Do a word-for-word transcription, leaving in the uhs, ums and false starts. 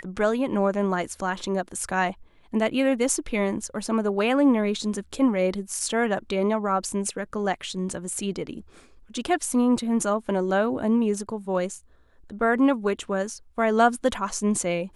the brilliant northern lights flashing up the sky, and that either this appearance or some of the wailing narrations of Kinraid had stirred up Daniel Robson's recollections of a sea ditty, which he kept singing to himself in a low, unmusical voice, the burden of which was, "For I loves the tossin' say,"